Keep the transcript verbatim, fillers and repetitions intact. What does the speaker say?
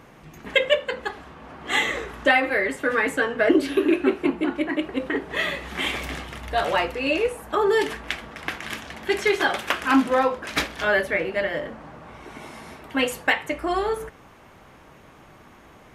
Diverse for my son Benji. Got wipies. Oh look. Fix yourself. I'm broke. Oh, that's right. You gotta. My spectacles.